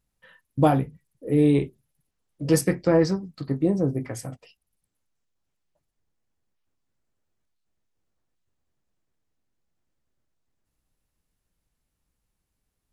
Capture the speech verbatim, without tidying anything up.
Vale. eh, respecto a eso, ¿tú qué piensas de casarte?